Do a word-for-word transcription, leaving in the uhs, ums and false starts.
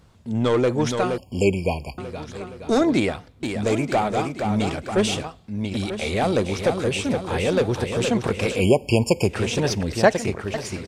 no le gusta no le... Lady Gaga. Un día, Lady Gaga mira a Christian y ella le gusta Christian. A ella le gusta Christian porque ella piensa que Christian es muy sexy.